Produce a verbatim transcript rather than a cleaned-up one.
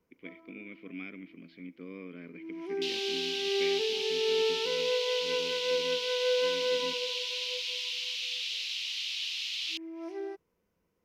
Y pues cómo me formaron, mi formación y todo, la verdad es que prefería